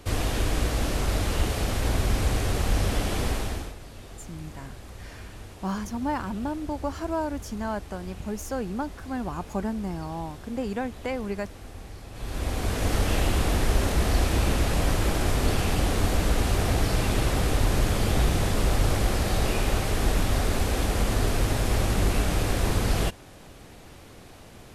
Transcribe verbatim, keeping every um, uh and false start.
맞습니다. 와, 정말 앞만 보고 하루하루 지나왔더니 벌써 이만큼을 와 버렸네요. 근데 이럴 때 우리가